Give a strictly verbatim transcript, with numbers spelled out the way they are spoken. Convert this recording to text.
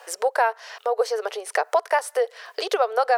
z Buka, Małgosia Zmaczyńska, podcasty, Liczba mnoga,